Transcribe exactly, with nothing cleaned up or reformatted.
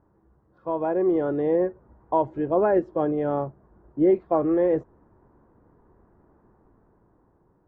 خاورمیانه، آفریقا و اسپانیا یک قانون